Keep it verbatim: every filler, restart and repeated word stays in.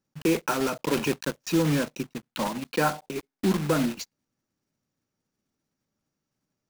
e alla progettazione architettonica e urbanistica.